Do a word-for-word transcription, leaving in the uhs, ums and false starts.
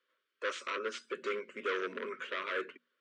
Das alles bedingt wiederum Unklarheit